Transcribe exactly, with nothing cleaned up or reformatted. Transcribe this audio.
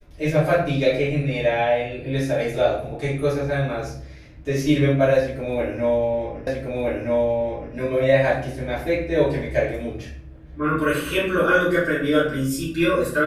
esa fatiga que genera el, el estar aislado, como qué cosas además te sirven para decir como bueno, no, así como, bueno, no, no me voy a dejar que esto me afecte o que me cargue mucho. Bueno, por ejemplo, algo que he aprendido al principio, estaba